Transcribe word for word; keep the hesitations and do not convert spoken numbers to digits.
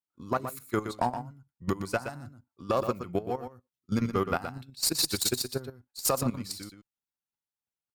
Life goes on, Roseanne, love and war, Limbo Land, sister, sister, suddenly Sue.